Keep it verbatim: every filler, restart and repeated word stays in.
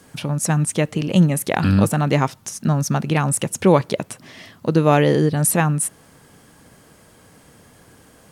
från svenska till engelska. Mm. Och sen hade jag haft någon som hade granskat språket. Och då var det i den svenska